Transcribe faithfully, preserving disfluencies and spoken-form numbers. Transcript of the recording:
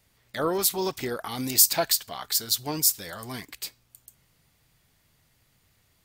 Arrows will appear on these text boxes once they are linked.